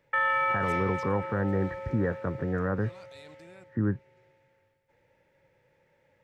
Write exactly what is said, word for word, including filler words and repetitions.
Had a little girlfriend named P S something or other. She was